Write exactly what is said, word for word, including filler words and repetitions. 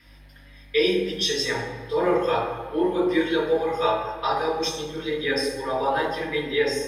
Эй, питчӗсем, тӑрӑр-ха, урвӑ пирлӗ пӑхӑр-ха, ака пуҫне тӳллекес, урапана тирпентес.